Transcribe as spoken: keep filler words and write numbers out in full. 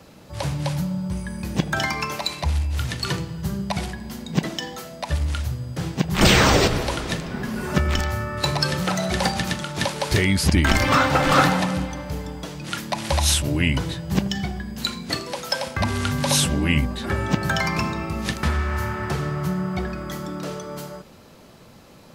Tasty. Sweet. Sweet.